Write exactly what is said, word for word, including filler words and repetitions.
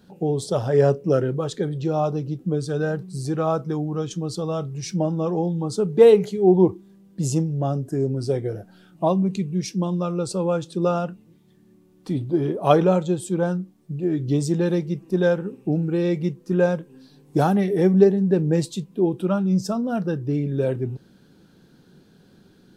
olsa hayatları, başka bir cihada gitmeseler, ziraatle uğraşmasalar, düşmanlar olmasa belki olur bizim mantığımıza göre. Halbuki düşmanlarla savaştılar, aylarca süren gezilere gittiler, umreye gittiler. Yani evlerinde, mescitte oturan insanlar da değillerdi.